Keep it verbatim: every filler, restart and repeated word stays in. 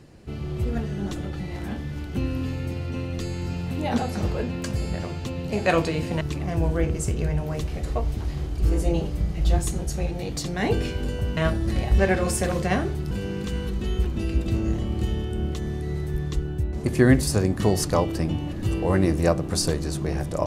Even if I'm not looking at it. Yeah, that's all good. I think that'll, I think that'll do for now. And we'll revisit you in a week if there's any adjustments we need to make. Now, yeah. Let it all settle down. You can do that. If you're interested in cool sculpting or any of the other procedures we have to offer,